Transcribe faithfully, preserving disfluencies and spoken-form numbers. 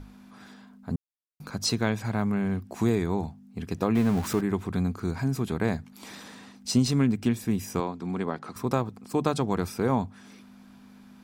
같이 갈 사람을 구해요. 이렇게 떨리는 목소리로 부르는 그 한 소절에 진심을 느낄 수 있어 눈물이 왈칵 쏟아, 쏟아져 버렸어요.